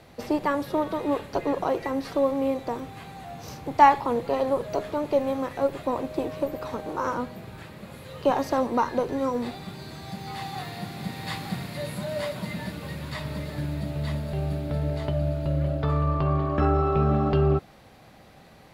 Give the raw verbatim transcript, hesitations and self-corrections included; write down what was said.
ស៊ីតាមសួនទៅលក់ទឹកលក់អីតាមសួនមានតាតែគ្រាន់គេលក់ទឹកចឹងគេមានមកអើបងជីវភាពវាខ្វះបាក់គេអត់សូវបាក់ដូចខ្ញុំ